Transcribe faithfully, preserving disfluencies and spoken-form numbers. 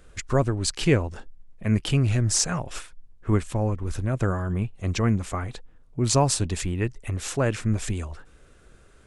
His brother was killed, and the king himself, who had followed with another army and joined the fight, was also defeated and fled from the field.